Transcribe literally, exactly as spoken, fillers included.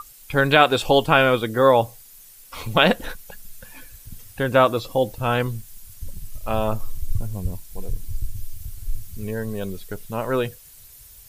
Turns out this whole time I was a girl. What? Turns out this whole time, uh, I don't know, whatever. I'm nearing the end of the script. Not really.